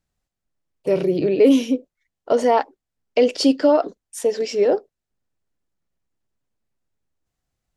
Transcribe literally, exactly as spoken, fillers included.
Terrible. O sea, el chico se suicidó.